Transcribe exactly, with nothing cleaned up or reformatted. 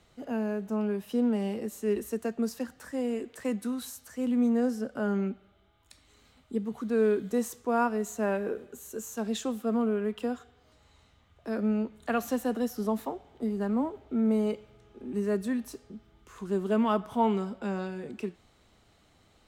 heu, dans le film et c'est cette atmosphère très très douce, très lumineuse, hem, il y a beaucoup de d'espoir et ça ça ça réchauffe vraiment le le cœur. Hem, alors ça s'adresse aux enfants, évidemment, mais les adultes pourraient vraiment apprendre, heu, quel